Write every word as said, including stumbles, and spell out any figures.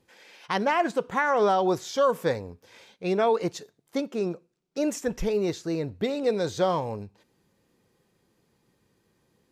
And that is the parallel with surfing. You know, it's thinking instantaneously and being in the zone.